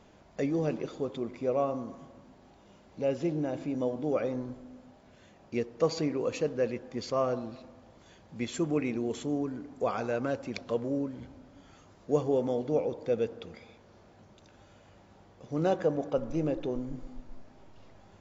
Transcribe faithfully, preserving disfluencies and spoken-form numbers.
أيها الإخوة الكرام، لا زلنا في موضوع يتصل أشد الاتصال بسبل الوصول وعلامات القبول، وهو موضوع التبتل. هناك مقدمة